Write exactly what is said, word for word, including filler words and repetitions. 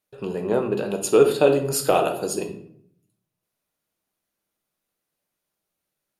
Länge mit einer zwölfteiligen Skala versehen.